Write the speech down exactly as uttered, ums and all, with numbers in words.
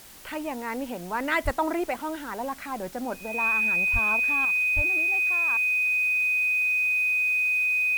ถ้าอย่างนั้นเห็นว่าน่าจะต้องรีบไปห้องอาหารแล้วล่ะค่ะเดี๋ยวจะหมดเวลาอาหารเช้าค่ะเชิญทางนี้เลยค่ะ